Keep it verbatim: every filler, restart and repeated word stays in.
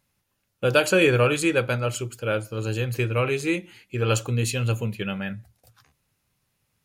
La taxa d'hidròlisi depèn dels substrats, dels agents d'hidròlisi i de les condicions de funcionament.